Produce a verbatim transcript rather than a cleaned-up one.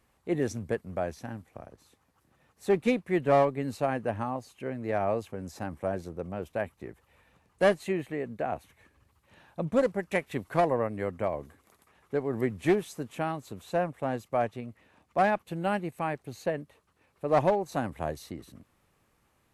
it isn't bitten by sandflies. So keep your dog inside the house during the hours when sandflies are the most active. That's usually at dusk. And put a protective collar on your dog that will reduce the chance of sandflies biting by up to ninety-five percent for the whole sandfly season.